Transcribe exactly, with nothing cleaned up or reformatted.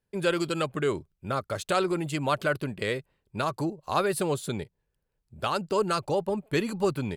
జరుగుతున్నప్పుడు నా కష్టాల గురించి మాట్లాడుతుంటే నాకు ఆవేశం వస్తుంది, దాంతో నా కోపం పెరిగిపోతుంది.